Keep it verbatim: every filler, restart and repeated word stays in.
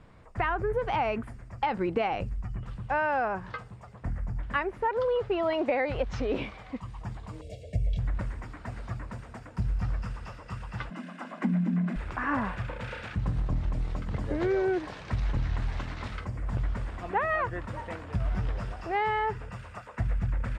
Thousands of eggs every day. Ugh. I'm suddenly feeling very itchy. ah. Mm. Nah. Nah.